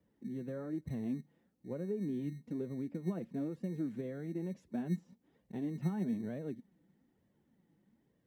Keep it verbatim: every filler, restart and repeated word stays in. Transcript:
they're already paying. What do they need to live a week of life? Now, those things are varied in expense and in timing, right? Like,